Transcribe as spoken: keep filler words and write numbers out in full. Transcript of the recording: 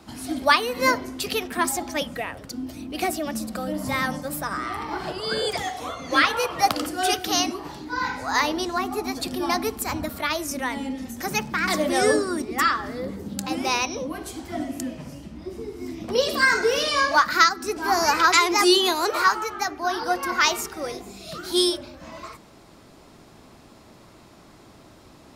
Why did the chicken cross the playground? Because he wanted to go down the side. Why did the chicken, I mean, why did the chicken nuggets and the fries run? Because they're fast food. And then, what, how did the how did the, how did the boy go to high school? He